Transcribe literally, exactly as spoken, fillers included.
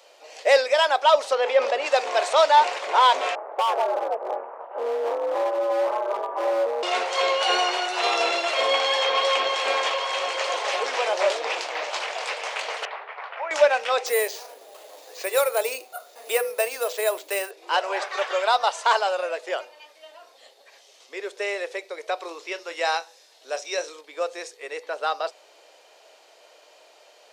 El gran aplauso de bienvenida en persona a... Muy buenas noches. Muy buenas noches, señor Dalí. Bienvenido sea usted a nuestro programa Sala de Redacción. Mire usted el efecto que está produciendo ya las guías de sus bigotes en estas damas.